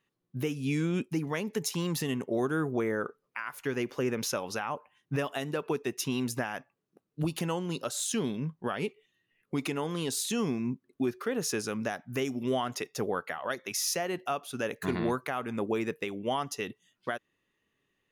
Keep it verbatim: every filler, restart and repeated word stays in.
they use they rank the teams in an order where after they play themselves out, they'll end up with the teams that we can only assume, right? We can only assume with criticism that they want it to work out, right? They set it up so that it could mm-hmm. work out in the way that they wanted, rather